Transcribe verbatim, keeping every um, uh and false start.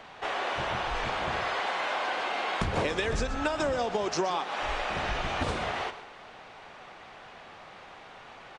And there's another elbow drop.